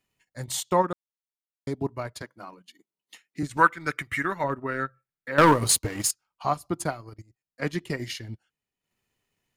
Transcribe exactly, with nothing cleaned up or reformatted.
and startups enabled by technology. He's worked in the computer hardware, aerospace, hospitality, education,